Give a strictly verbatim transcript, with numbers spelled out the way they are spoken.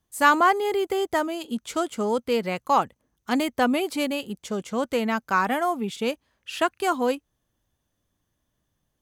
સામાન્ય રીતે, તમે ઇચ્છો છો તે રેકોર્ડ અને તમે જેને ઇચ્છો છો તેના કારણો વિશે શક્ય હોય.